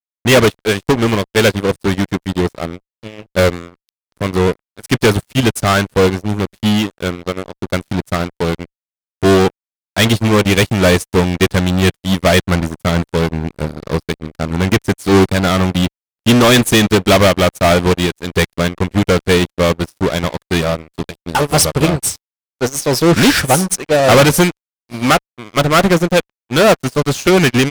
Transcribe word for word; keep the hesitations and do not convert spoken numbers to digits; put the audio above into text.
Nee, aber ich, ich gucke mir immer noch relativ oft so YouTube-Videos an. Mhm. Ähm, von so, es gibt ja so viele Zahlenfolgen, es ist nicht nur Pi, ähm, sondern auch so ganz viele Zahlenfolgen, wo eigentlich nur die Rechenleistung determiniert, wie weit man diese Zahlenfolgen äh, ausrechnen kann. Und dann gibt es jetzt so, keine Ahnung, die, die neunzehnte Blablabla-Zahl wurde jetzt entdeckt, weil ein Computer fähig war, bis zu einer Oktilliarden zu rechnen. Aber was bringt's? Das ist doch so schwanziger. Aber das sind, Math- Mathematiker sind halt Nerds, das ist doch das Schöne, die leben